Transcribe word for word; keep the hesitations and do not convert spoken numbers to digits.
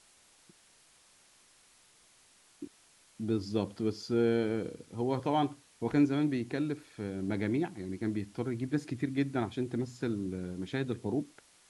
بالظبط. بس آه، هو طبعا هو كان زمان بيكلف آه، مجاميع، يعني كان بيضطر يجيب ناس كتير جدا عشان تمثل آه، مشاهد الحروب.